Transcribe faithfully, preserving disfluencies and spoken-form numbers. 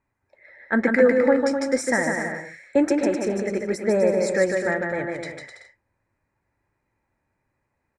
And the girl pointed to the south, indicating that it was there the strange man lived.